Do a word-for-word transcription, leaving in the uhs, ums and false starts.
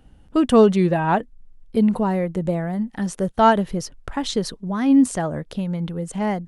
"Who told you that?" inquired the Baron, as the thought of his precious wine cellar came into his head.